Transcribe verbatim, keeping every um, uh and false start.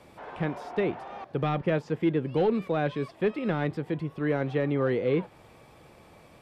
Kent State. The Bobcats defeated the Golden Flashes fifty-nine to fifty-three on January eighth.